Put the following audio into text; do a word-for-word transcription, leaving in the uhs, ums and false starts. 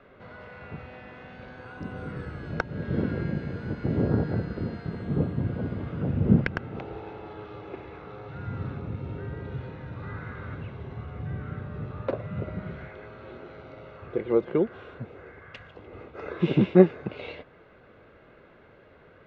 Trek je wat gul?